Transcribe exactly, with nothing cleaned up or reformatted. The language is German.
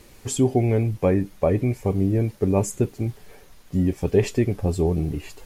Durchsuchungen bei beiden Familien belasteten die verdächtigen Personen nicht.